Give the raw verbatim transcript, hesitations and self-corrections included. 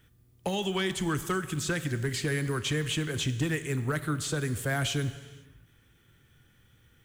all the way to her third consecutive Big Sky Indoor Championship, and she did it in record-setting fashion.